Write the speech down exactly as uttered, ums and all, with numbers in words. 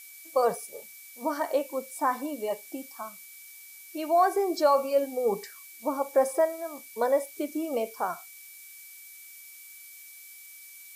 person. वह एक उत्साही व्यक्ति था. He was in jovial mood. वह प्रसन्न मनस्थिति में था.